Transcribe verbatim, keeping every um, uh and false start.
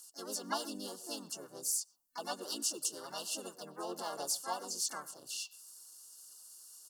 It was a mighty near thing, Jervis. Another inch or two, and I should have been rolled out as flat as a starfish.